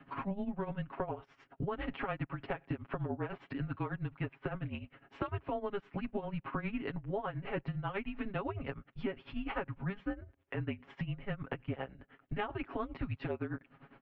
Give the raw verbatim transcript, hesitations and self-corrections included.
cruel Roman cross. One had tried to protect him from arrest in the Garden of Gethsemane. Some had fallen asleep while he prayed, and one had denied even knowing him. Yet he had risen, and they'd seen him again. Now they clung to each other.